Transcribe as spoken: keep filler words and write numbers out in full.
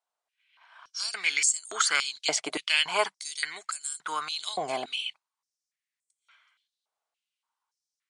Harmillisen usein keskitytään herkkyyden mukanaan tuomiin ongelmiin.